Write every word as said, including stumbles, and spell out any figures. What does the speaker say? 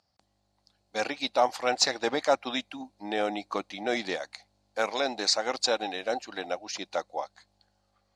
Berrikitan Frantziak debekatu ditu neonikotinoideak, erleen desagertzearen erantzule nagusietakoak.